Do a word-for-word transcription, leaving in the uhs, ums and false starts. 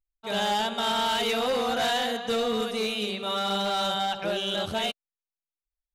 كما يرد جماع الخير